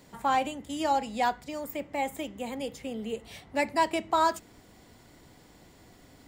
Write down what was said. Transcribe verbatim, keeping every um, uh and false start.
Firing की और यात्रियों से पैसे गहने छीन लिए। घटना के पाँच